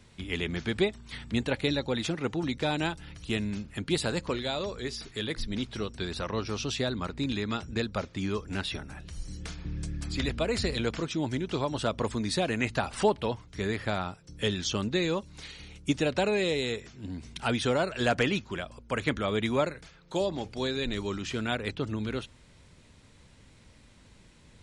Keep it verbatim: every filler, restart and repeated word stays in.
y el M P P, mientras que en la coalición republicana quien empieza descolgado es el exministro de Desarrollo Social, Martín Lema, del Partido Nacional. Si les parece, en los próximos minutos vamos a profundizar en esta foto que deja el sondeo y tratar de avisorar la película. Por ejemplo, averiguar cómo pueden evolucionar estos números